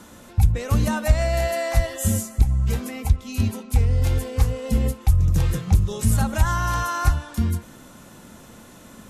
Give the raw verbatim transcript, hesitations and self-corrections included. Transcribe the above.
Pero ya ves que me equivoqué y todo el mundo sabrá